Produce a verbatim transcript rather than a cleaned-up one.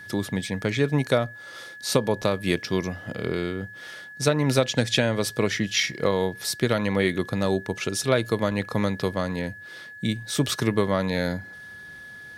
To ósmy dzień października, sobota, wieczór. Zanim zacznę, chciałem was prosić o wspieranie mojego kanału poprzez lajkowanie, komentowanie i subskrybowanie